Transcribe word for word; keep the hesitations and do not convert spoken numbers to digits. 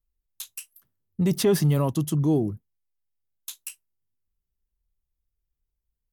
Ndị Chelsea nyere ọtụtụ goolu.